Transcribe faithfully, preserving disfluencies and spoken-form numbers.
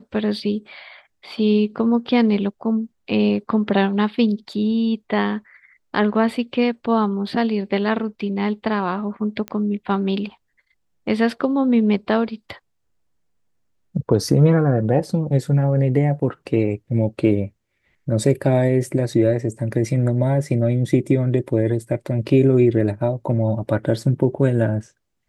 pero sí, sí, como que anhelo com- eh, comprar una finquita, algo así que podamos salir de la rutina del trabajo junto con mi familia. Esa es como mi meta ahorita. Pues sí, mira, la verdad es, un- es una buena idea porque como que, no sé, cada vez las ciudades están creciendo más y no hay un sitio donde poder estar tranquilo y relajado, como apartarse un poco de las